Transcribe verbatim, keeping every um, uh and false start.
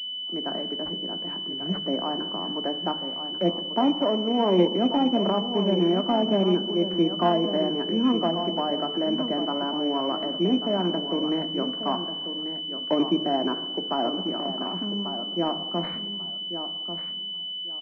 mitä ei pitäisi ikinä tehdä, mitä ei ainakaan, mutta että, että taito on luonut jokaisen rappisen ja jokaisen vitsi kaiteen ja ihan kaikki paikat lentokentällä ja muualla, että niistä ei annettu ne, jotka on kipeänä, kun päivämäki alkaa. Ja kas, ja kas.